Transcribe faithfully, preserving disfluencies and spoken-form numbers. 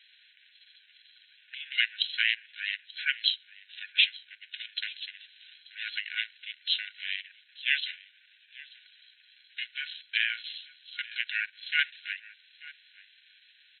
Like the same broad tent function in the context of using output to the user. But this is simply doing the same thing.